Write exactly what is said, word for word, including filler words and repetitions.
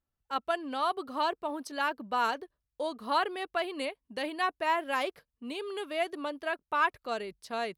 अपन नब घर पहुँचलाक बाद ओ घरमे पहिने दहिना पयर राखि निम्न वेद मन्त्रक पाठ करैत छथि।